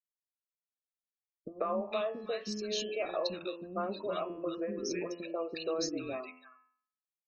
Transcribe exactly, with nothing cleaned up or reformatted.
Baumeister spielte auch mit Franco Ambrosetti und Klaus Doldinger.